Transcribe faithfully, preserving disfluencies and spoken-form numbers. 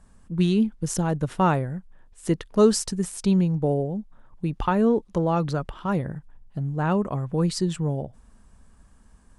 We, beside the fire, sit close to the steaming bowl. We pile the logs up higher, and loud our voices roll.